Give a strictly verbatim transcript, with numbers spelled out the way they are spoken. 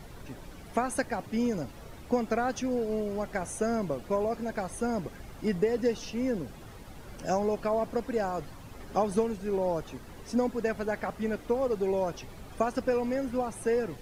faça capina, contrate uma caçamba, coloque na caçamba e dê destino a um local apropriado, aos donos de lote. Se não puder fazer a capina toda do lote, faça pelo menos o aceiro.